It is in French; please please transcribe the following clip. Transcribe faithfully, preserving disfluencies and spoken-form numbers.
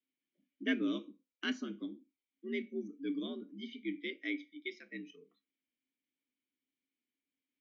D'abord, à cinq ans, on éprouve de grandes difficultés à expliquer certaines choses.